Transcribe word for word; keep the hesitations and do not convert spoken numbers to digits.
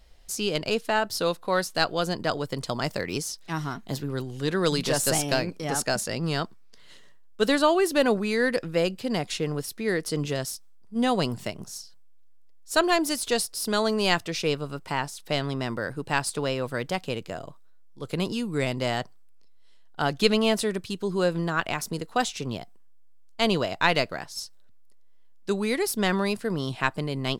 C and A F A B. So, of course, that wasn't dealt with until my thirties, uh-huh. as we were literally just, just discuss- yep. discussing. Yep. But there's always been a weird, vague connection with spirits and just knowing things. Sometimes it's just smelling the aftershave of a past family member who passed away over a decade ago. Looking at you, Granddad. Uh, giving answer to people who have not asked me the question yet. Anyway, I digress. The weirdest memory for me happened in nineteen